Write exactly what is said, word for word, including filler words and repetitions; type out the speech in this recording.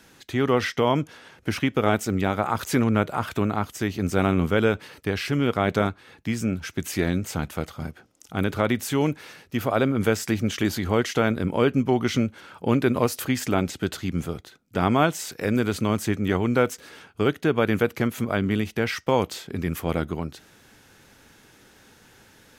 Theodor Storm beschrieb bereits im Jahre achtzehnhundertachtundachtzig in seiner Novelle »Der Schimmelreiter« diesen speziellen Zeitvertreib. Eine Tradition, die vor allem im westlichen Schleswig-Holstein, im Oldenburgischen und in Ostfriesland betrieben wird. Damals, Ende des neunzehnten Jahrhunderts, rückte bei den Wettkämpfen allmählich der Sport in den Vordergrund.